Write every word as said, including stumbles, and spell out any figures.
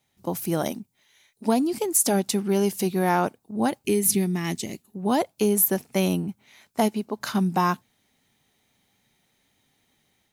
feeling. When you can start to really figure out what is your magic, what is the thing that people come back